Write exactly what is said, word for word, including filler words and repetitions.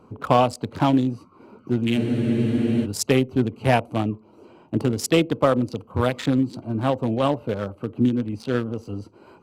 costs to counties through the, the state through the CAT fund, and to the state departments of corrections and health and welfare for community services